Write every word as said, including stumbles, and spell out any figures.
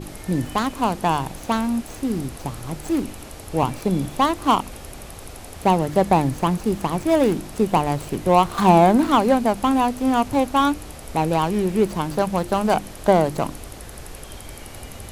米沙考的香气杂记，我是米沙考。在我这本香气杂记里，记载了许多很好用的芳疗精油配方，来疗愈日常生活中的各种